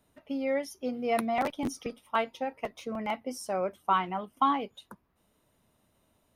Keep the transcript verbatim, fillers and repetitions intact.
He appears in the American Street Fighter cartoon episode "Final Fight".